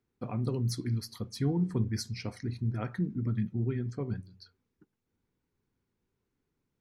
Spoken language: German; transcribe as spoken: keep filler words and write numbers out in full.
Unter anderem zur Illustration von wissenschaftlichen Werken über den Orient verwendet.